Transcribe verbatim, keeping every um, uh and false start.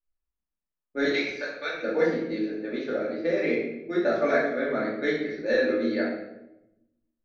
või lihtsalt mõtle positiivselt ja visualiseeri, kuidas oleks võimalik kõike seda ellu viia.